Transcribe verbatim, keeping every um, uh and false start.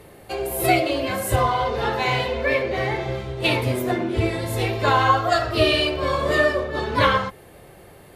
Singing a song of angry men, it is the music of the people who will not